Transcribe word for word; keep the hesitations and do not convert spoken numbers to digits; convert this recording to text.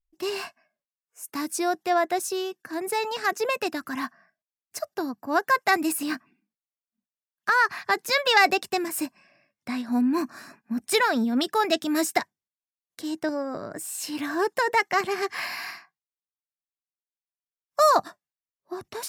で、スタジオって私完全に初めてだからちょっと怖かったんですよ。あ、準備はできてます。台本ももちろん読み込んできました。けど素人だから。あ、私